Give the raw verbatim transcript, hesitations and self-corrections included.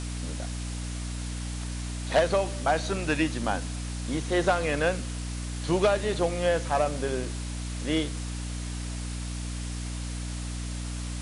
계속 말씀드리지만 이 세상에는 두 가지 종류의 사람들이